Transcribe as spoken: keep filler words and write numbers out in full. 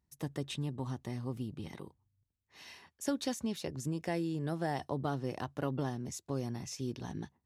statečně bohatého výběru. Současně však vznikají nové obavy a problémy spojené s jídlem.